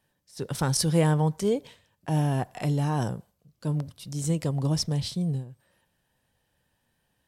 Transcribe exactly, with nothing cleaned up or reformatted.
se, enfin, se réinventer. Euh, elle a, comme tu disais, comme grosse machine,